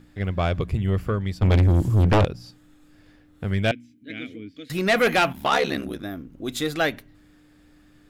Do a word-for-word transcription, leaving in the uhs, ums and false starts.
going to buy, but can you refer me somebody who, who does? I mean, that's, that was... He never got violent with them, which is like...